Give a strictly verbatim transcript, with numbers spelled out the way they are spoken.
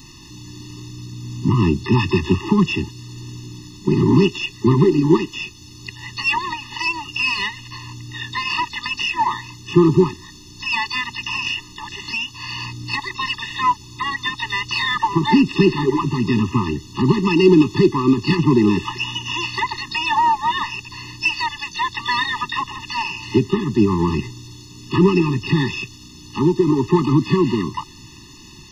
My God, that's a fortune. We're rich. We're really rich. The only thing is, they have to make sure. Sure of what? The identification, don't you see? Everybody was so burned up in that terrible... For Pete's sake, I was identified. I read my name in the paper on the casualty list. He, he said it'd be all right. He said it was just a matter of a couple of days. It better be all right. I'm running out of cash. I won't be able to afford the hotel bill.